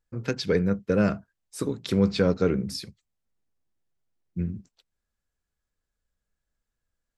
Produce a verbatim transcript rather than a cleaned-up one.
の立場になったら、すごく気持ちはわかるんですよ。うん。